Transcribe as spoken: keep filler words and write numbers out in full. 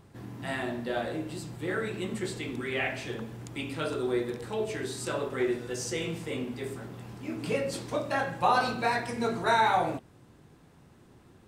And uh, it was just very interesting reaction because of the way the cultures celebrated the same thing differently. You kids, put that body back in the ground!